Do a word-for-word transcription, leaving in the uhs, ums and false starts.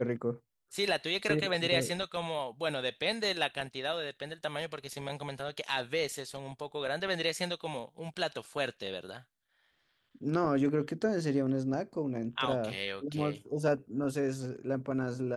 Qué rico. Sí, la tuya creo Sí, que vendría de- siendo como, bueno, depende la cantidad o depende el tamaño, porque sí me han comentado que a veces son un poco grandes, vendría siendo como un plato fuerte, ¿verdad? no, yo creo que también sería un snack o una Ah, ok, entrada. ok. Digamos, o sea, no sé, es- la empanada es